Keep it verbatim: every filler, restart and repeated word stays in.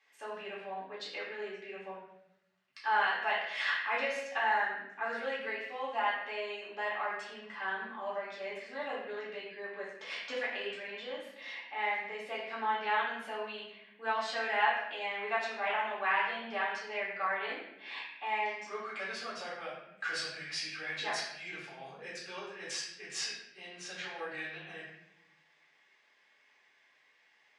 so beautiful, which it really is beautiful. Uh, but I just, um, I was really grateful that they let our team come, all of our kids, because we have a really big group with different age ranges, and they said, come on down, and so we, we all showed up, and we got to ride on a wagon down to their garden, and Real quick, I just want to talk about Crystal Peak Seek Ranch. yeah, It's beautiful. It's built. It's it's in Central Oregon, and it